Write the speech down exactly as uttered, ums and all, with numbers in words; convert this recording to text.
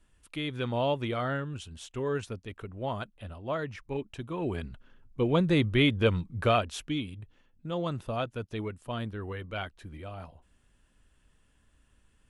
gave them all the arms and stores that they could want and a large boat to go in. But when they bade them Godspeed, no one thought that they would find their way back to the isle.